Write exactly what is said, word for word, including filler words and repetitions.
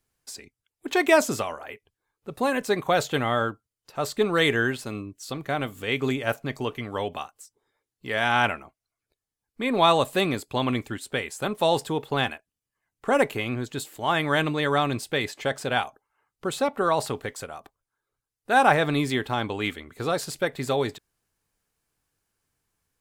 which I guess is alright. The planets in question are Tusken Raiders and some kind of vaguely ethnic-looking robots. Yeah, I don't know. Meanwhile, a thing is plummeting through space, then falls to a planet. Predaking, who's just flying randomly around in space, checks it out. Perceptor also picks it up. That I have an easier time believing, because I suspect he's always